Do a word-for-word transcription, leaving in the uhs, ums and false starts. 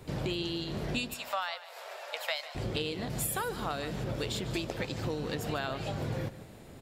the Beauty Vibe event in Soho, which should be pretty cool as well.